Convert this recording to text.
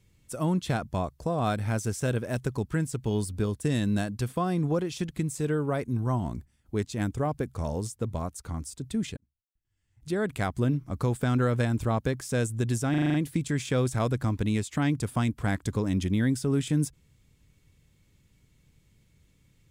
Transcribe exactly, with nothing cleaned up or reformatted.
Its own chatbot Claude has a set of ethical principles built in that define what it should consider right and wrong, which Anthropic calls the bot's constitution. Jared Kaplan, a co-founder of Anthropic, says the design feature shows how the company is trying to find practical engineering solutions